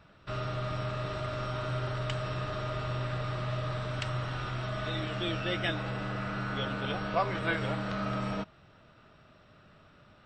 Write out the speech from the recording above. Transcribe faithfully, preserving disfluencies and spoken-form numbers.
yüzde yüzdeyken görüntüle. Tam yüzde yüz.